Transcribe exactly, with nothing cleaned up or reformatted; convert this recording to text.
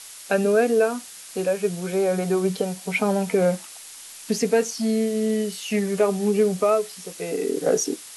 à Noël là. Et là, je vais bouger euh, les deux week-ends prochains, donc euh, je sais pas si, si je vais faire bouger ou pas, ou si ça fait assez.